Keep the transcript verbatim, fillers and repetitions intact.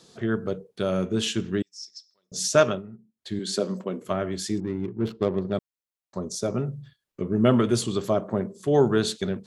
here, but uh, this should read six point seven to seven point five. You see the risk level is now six point seven, but remember this was a five point four risk and it